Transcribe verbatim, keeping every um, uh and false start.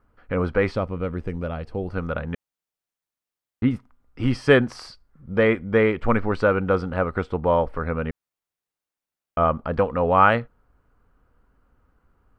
And it was based off of everything that I told him that I knew. He he since they they twenty-four seven doesn't have a crystal ball for him anymore. Um, I don't know why.